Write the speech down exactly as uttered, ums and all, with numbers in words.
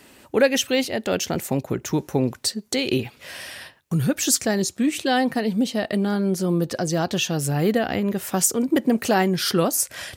oder gespräch at deutschlandfunkkultur punkt de. Ein hübsches kleines Büchlein, kann ich mich erinnern, so mit asiatischer Seide eingefasst und mit einem kleinen Schloss.